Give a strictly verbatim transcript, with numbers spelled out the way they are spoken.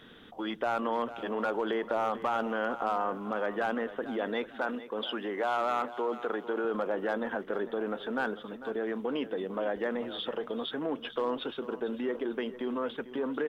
puritanos que en una goleta van a Magallanes y anexan con su llegada todo el territorio de Magallanes al territorio nacional. Es una historia bien bonita y en Magallanes eso se reconoce mucho. Entonces se pretendía que el veintiuno de septiembre